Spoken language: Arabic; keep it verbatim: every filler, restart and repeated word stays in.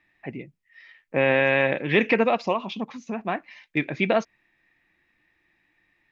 عادي يعني. آه غير كده بقى بصراحه عشان اكون صريح معاك، بيبقى في بقى